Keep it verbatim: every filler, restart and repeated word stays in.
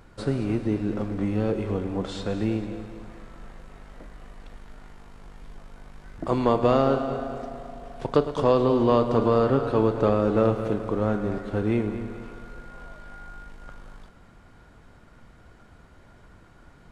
سيد الأنبياء والمرسلين. أما بعد فقد قال الله تبارك وتعالى في القرآن الكريم: